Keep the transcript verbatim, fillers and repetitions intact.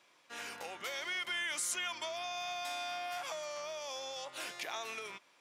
Oh baby, be a symbol. Kan